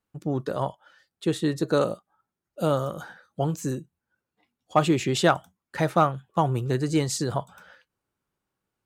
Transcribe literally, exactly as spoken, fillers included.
布的哦，就是这个呃王子滑雪学校开放报名的这件事哈、哦。